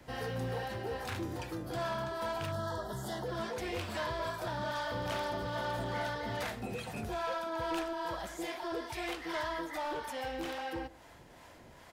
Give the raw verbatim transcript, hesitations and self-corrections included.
Drink of water.